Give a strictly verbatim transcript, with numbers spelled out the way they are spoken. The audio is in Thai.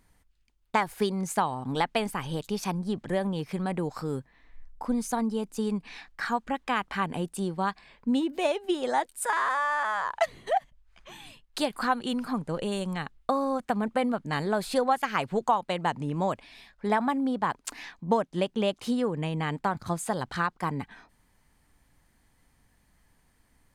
แต่ฟินสองและเป็นสาเหตุที่ฉันหยิบเรื่องนี้ขึ้นมาดูคือคุณซอนเยจินเขาประกาศผ่าน ไอ จี ว่ามีเบบีแล้วจ้า เกลียดความอินของตัวเองอ่ะเออแต่มันเป็นแบบนั้นเราเชื่อว่าสหายผู้กองเป็นแบบนี้หมดแล้วมันมีแบบบทเล็กๆที่อยู่ในนั้นตอนเขาสารภาพกันน่ะ